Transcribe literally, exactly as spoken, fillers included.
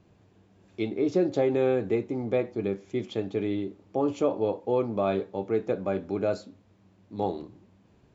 In ancient China, dating back to the fifth century, pawnshops were owned by operated by Buddhist monk